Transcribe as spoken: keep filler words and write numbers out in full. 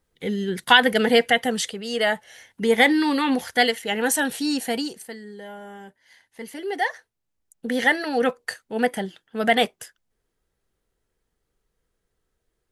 القاعدة الجماهيرية بتاعتها مش كبيرة، بيغنوا نوع مختلف. يعني مثلا في فريق في ال- في الفيلم ده بيغنوا روك وميتال، هما بنات.